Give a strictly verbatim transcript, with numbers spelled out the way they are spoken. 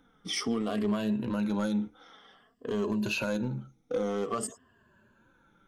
die Schulen allgemein, im Allgemeinen äh, unterscheiden. Äh, was